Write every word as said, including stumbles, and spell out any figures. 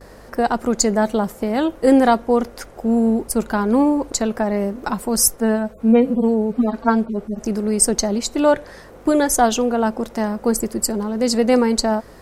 că a procedat la fel în raport cu Țurcanu, cel care a fost membru marcant al Partidului Socialiștilor, până să ajungă la Curtea Constituțională. Deci vedem aici